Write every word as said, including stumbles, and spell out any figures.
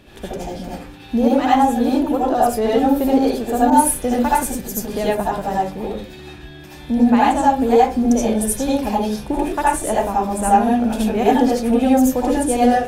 Neben einer soliden Grundausbildung finde ich besonders den Praxisbezug hier im Fachbereich gut. In gemeinsamen Projekten mit der Industrie kann ich gute Praxiserfahrung sammeln und schon während des Studiums potenzielle